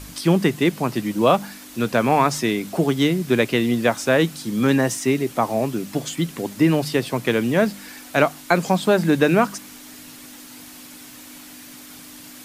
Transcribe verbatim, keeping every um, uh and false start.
qui ont été pointés du doigt, notamment hein, ces courriers de l'Académie de Versailles qui menaçaient les parents de poursuites pour dénonciation calomnieuse. Alors, Anne-Françoise, le Danemark,